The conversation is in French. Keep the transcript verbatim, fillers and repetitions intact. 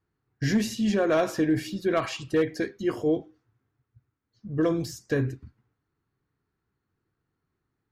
Jussi Jalas est le fils de l'architecte Iro Blomstedt.